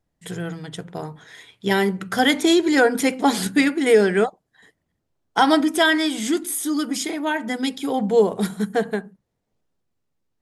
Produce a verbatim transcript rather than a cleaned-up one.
Duruyorum acaba? Yani karateyi biliyorum, tekvandoyu biliyorum. Ama bir tane jütsulu bir şey var. Demek ki o bu.